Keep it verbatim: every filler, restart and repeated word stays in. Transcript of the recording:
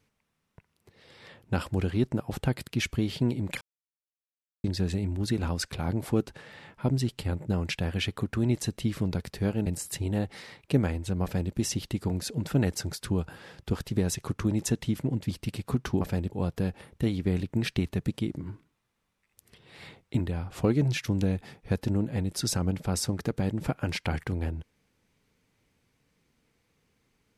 Nach moderierten Auftaktgesprächen im bzw. im Musealhaus Klagenfurt haben sich Kärntner und steirische Kulturinitiativen und Akteurinnen in Szene gemeinsam auf eine Besichtigungs- und Vernetzungstour durch diverse Kulturinitiativen und wichtige Kulturorte der jeweiligen Städte begeben. In der folgenden Stunde hörte nun eine Zusammenfassung der beiden Veranstaltungen.